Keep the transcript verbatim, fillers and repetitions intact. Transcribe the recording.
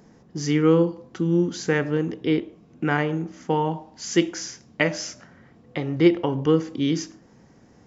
Zero two seven eight nine four six S and Date of birth IS